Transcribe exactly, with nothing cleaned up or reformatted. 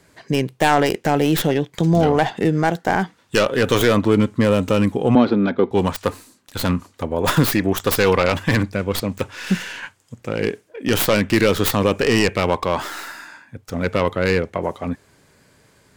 Niin tämä oli, tämä oli iso juttu mulle Joo. ymmärtää. Ja, ja tosiaan tuli nyt mieleen tämä niin kuin omaisen näkökulmasta ja sen tavallaan sivusta seuraajan, ei nyt näin voi sanoa, mutta, mutta ei, jossain kirjallisuudessa sanotaan, että ei epävakaa, että on epävakaa, ei epävakaa, niin